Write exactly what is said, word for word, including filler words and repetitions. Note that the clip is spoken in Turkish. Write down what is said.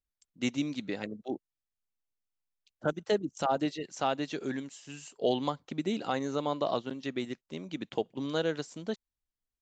Dediğim gibi hani bu tabii tabii sadece sadece ölümsüz olmak gibi değil, aynı zamanda az önce belirttiğim gibi toplumlar arasında